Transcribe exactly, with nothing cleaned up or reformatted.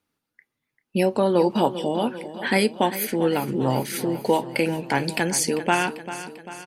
有個老婆婆喺薄扶林羅富國徑等緊小巴